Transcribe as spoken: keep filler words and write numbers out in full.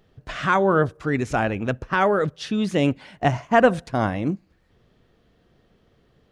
the power of pre-deciding, the power of choosing ahead of time